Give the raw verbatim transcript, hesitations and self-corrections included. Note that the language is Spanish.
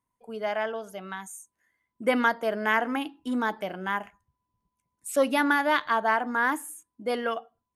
cuidar a los demás, de maternarme y maternar. Soy llamada a dar más de lo